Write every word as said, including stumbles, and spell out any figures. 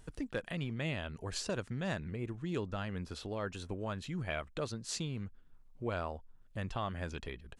To think that any man or set of men made real diamonds as large as the ones you have doesn't seem, well, and Tom hesitated.